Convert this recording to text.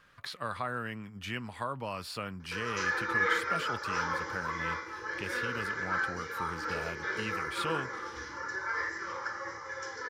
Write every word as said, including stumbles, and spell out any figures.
are hiring Jim Harbaugh's son, Jay, to coach special teams, apparently. Guess he doesn't want to work for his dad either. So